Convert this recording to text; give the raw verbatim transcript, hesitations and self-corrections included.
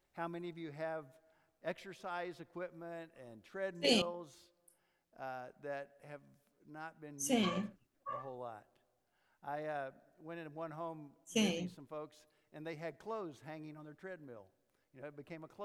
How many of you have exercise equipment and treadmills uh, that have not been used Sim. a whole lot? I uh, went in one home visiting some folks, and they had clothes hanging on their treadmill. You know, it became a clothes